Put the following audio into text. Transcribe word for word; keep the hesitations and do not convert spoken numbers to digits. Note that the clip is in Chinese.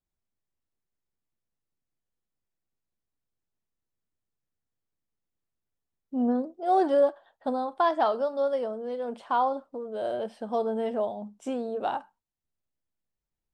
嗯，因为我觉得可能发小更多的有那种 childhood 的时候的那种记忆吧。